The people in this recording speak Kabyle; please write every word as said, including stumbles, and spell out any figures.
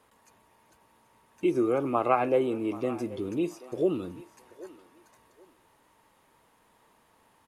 Idurar merra ɛlayen yellan di ddunit ɣummen.